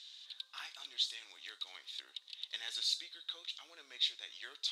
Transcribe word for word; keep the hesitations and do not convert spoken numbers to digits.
I understand what you're going through, and as a speaker coach, I want to make sure that you're